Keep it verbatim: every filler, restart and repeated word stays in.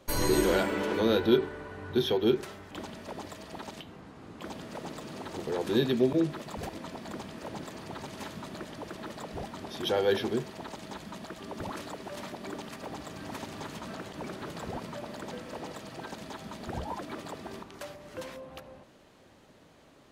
Et voilà, on en a deux. Deux sur deux. On va leur donner des bonbons. Si j'arrive à les choper.